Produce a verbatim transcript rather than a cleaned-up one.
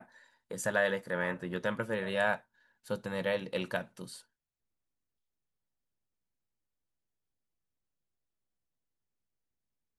esa es la del excremento. Yo también preferiría sostener el, el cactus.